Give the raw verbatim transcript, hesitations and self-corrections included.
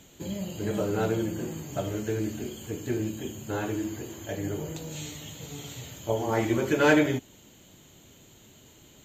പിന്നെ പതിനാല് മിനിറ്റ്, പന്ത്രണ്ട് മിനിറ്റ്, എട്ട് മിനിറ്റ്, നാല് മിനിറ്റ് അങ്ങനെ പോയി. അപ്പം ആ ഇരുപത്തിനാല് മിനിറ്റ്